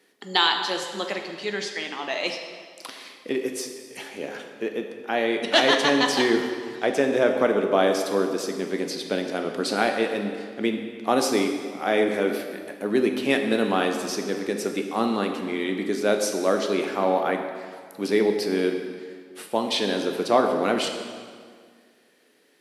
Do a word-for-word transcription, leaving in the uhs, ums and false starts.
not just look at a computer screen all day. It, it's, yeah, it, it, I I tend to... I tend to have quite a bit of bias toward the significance of spending time in person. I, and I mean, honestly, I have, I really can't minimize the significance of the online community because that's largely how I was able to function as a photographer. When I was